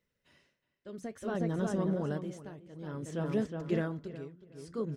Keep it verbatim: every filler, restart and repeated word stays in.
De sex vagnarna som var målade i starka nyanser av rött, grönt och gult, skum